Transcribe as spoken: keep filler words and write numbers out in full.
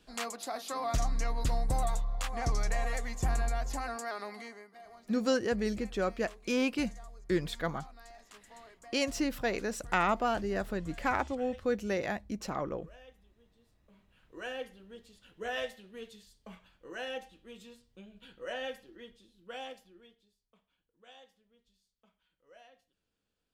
Nu ved jeg, hvilket job jeg ikke ønsker mig. Indtil i fredags arbejdede jeg for et vikarbureau på et lager i Taulov. Rags to riches, rags to riches, rags to riches, rags to riches, rags to riches, rags to riches, rags to